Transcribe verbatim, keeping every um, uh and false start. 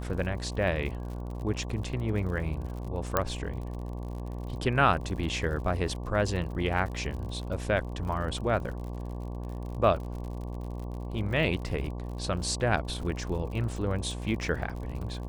for the next day, which continuing rain will frustrate. He cannot, to be sure, by his present reactions, affect tomorrow's weather, but he may take some steps which will influence future happenings.